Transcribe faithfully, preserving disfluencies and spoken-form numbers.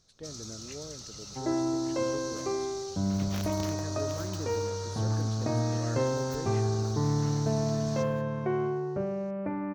Standing unwarranted of the jurisdiction of the rights. We have reminded them of the circumstances of our immigration.